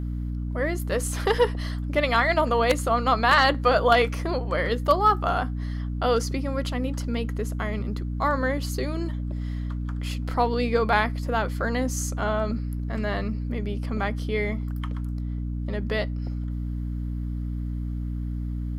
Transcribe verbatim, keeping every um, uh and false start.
Where is this? I'm getting iron on the way, so I'm not mad, but like, where is the lava? Oh, speaking of which, I need to make this iron into armor soon. Should probably go back to that furnace, um, and then maybe come back here in a bit.